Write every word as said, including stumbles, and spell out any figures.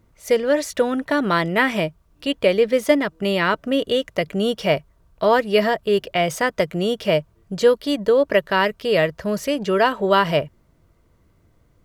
Silverstone का मानना है कि टेलीविज़न अपने आप में एक तकनीक है, और यह एक ऐसा तकनीक है जो कि दो प्रकार के अर्थों से जुड़ा हुआ है।